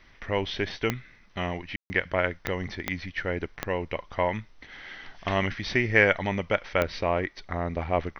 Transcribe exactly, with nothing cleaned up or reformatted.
Pro system, uh, which you can get by going to easy trader pro dot com. Um, if you see here, I'm on the Betfair site and I have a